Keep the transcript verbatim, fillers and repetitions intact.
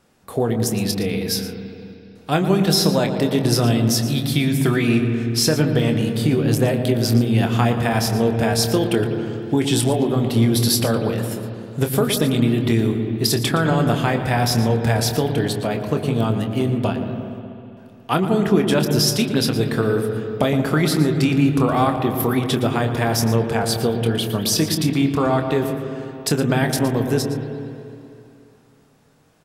recordings these days. I'm going to select Digidesign's E Q three seven band E Q, as that gives me a high-pass, low-pass filter, which is what we're going to use to start with. The first thing you need to do is to turn on the high-pass and low-pass filters by clicking on the In button. I'm going to adjust the steepness of the curve by increasing the dB per octave for each of the high-pass and low-pass filters from six dB per octave to the maximum of this